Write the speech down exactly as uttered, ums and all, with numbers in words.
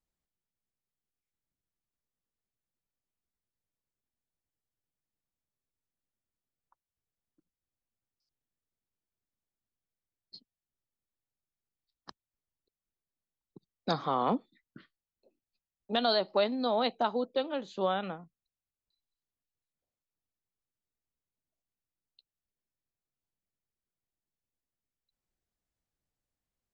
Ajá. Bueno, después no, está justo en el Suana.